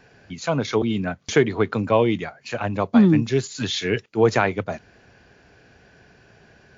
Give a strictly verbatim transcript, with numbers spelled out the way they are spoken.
以上的收益呢，税率会更高一点，是按照百分之四十多加一个百分。